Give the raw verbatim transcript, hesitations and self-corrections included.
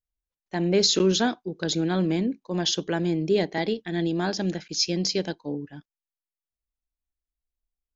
També s'usa ocasionalment com a suplement dietari en animals amb deficiència de coure.